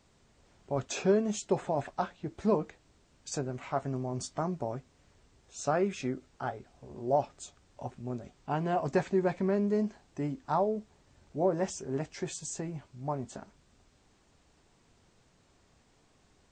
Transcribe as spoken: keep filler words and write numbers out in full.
By turning stuff off at your plug instead of having them on standby, saves you a lot of money. And uh, I'm definitely recommending the Owl wireless electricity monitor.